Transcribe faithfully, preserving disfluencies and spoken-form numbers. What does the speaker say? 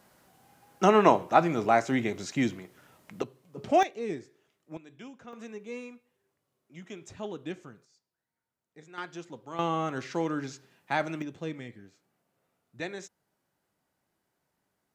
No, no, no. I think the last three games. Excuse me. The the point is, when the dude comes in the game, you can tell a difference. It's not just LeBron or Schroeder just having to be the playmakers. Dennis